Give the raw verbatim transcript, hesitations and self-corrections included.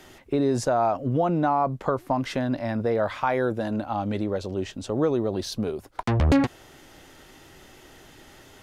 It is uh, one knob per function, and they are higher than uh, MIDI resolution, so really, really smooth.